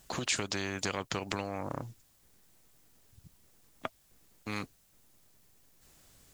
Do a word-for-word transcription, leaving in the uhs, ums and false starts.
Quoi, tu vois des, des rappeurs blancs. euh, hmm.